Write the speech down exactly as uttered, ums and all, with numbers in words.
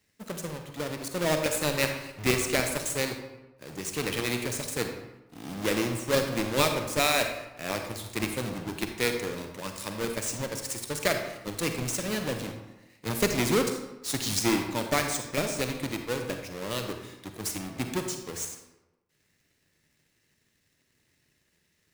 Comme ça dans toute leur vie. Parce qu'on aura placé un maire D S K à Sarcelles. D S K, il n'a jamais vécu à Sarcelles. Il y allait une fois tous les mois, comme ça, alors avec son téléphone, il bloquait peut-être pour un tramway facilement parce que c'est Strauss-Kahn. En même temps, il ne connaissait rien de la ville. Et en fait, les autres, ceux qui faisaient campagne sur place, ils n'avaient que des postes d'adjoints, de, de conseillers, des petits postes.